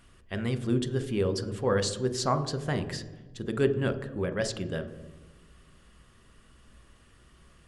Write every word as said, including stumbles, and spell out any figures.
And they flew to the fields and forests with songs of thanks to the good Knook who had rescued them.